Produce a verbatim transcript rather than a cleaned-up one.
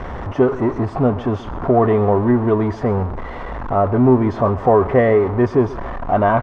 it's not just porting or re-releasing uh, the movies on four K. This is an